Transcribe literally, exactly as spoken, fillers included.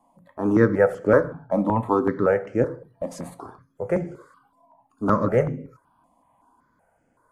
and here we have square, and don't forget to write here x square. Okay, now again